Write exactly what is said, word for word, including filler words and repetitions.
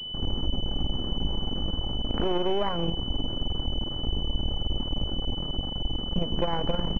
ดูหรือยังหยุดยาวด้วย